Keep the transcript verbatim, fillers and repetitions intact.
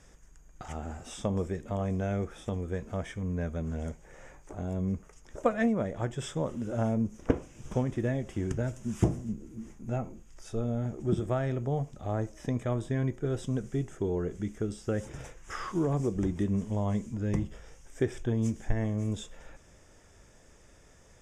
Uh, some of it I know, some of it I shall never know. Um, but anyway, I just thought um, pointed out to you that that uh, was available. I think I was the only person that bid for it, because they probably didn't like the fifteen pounds